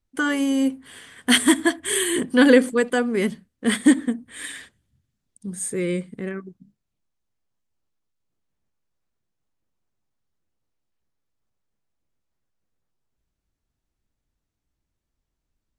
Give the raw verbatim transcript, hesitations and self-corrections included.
Y no le fue tan bien. Sí, era...